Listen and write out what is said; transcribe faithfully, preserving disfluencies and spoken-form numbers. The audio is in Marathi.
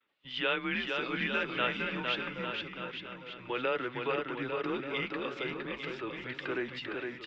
यावेळी सहलीला नाही नाही मला रविवार पर्यंत एक असाइनमेंट सबमिट करायची करायची